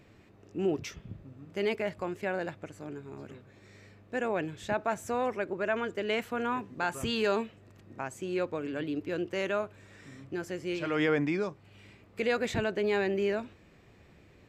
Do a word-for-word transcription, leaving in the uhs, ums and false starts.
mucho. Uh-huh. Tenés que desconfiar de las personas ahora. Sí. Pero bueno, ya pasó, recuperamos el teléfono, vacío, vacío porque lo limpió entero. Uh-huh. No sé si... ¿Ya lo había vendido? Creo que ya lo tenía vendido.